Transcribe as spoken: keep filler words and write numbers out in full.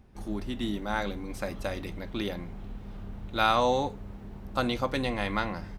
ครูที่ดีมากเลยมึงใส่ใจเด็กนักเรียนแล้วตอนนี้เขาเป็นยังไงมั่งอ่ะ